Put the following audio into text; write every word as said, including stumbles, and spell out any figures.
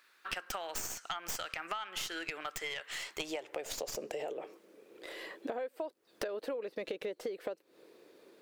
Qatars ansökan vann tjugohundratio. Det hjälper ju förstås inte heller. Det har ju fått otroligt mycket kritik för att